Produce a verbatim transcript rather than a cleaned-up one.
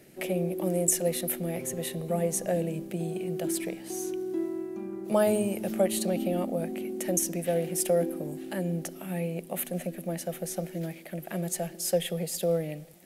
Working on the installation for my exhibition Rise Early, Be Industrious. My approach to making artwork tends to be very historical, and I often think of myself as something like a kind of amateur social historian.